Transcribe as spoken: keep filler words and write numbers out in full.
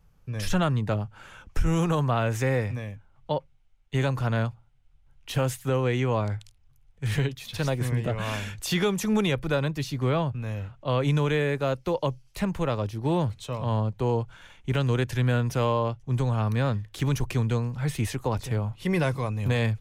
네. 추천합니다. 브루노 마스의 네. 어 예감 가나요? Just the way you are를 추천하겠습니다. 지금 충분히 예쁘다는 뜻이고요. 네. 어, 이 노래가 또 업 템포라 가지고 어, 또 이런 노래 들으면서 운동을 하면 기분 좋게 운동할 수 있을 것 같아요. 힘이 날 것 같네요. 네.